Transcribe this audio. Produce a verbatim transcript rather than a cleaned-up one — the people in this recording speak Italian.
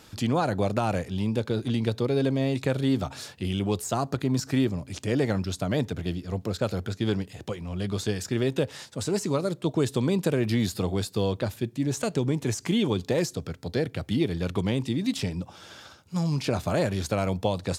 continuare a guardare l'indicatore delle mail che arriva, il WhatsApp che mi scrivono, il Telegram giustamente perché vi rompo le scatole per scrivermi e poi non leggo se scrivete. Insomma, se dovessi guardare tutto questo mentre registro questo caffettino estate o mentre scrivo il testo per poter capire gli argomenti vi dicendo, non ce la farei a registrare un podcast.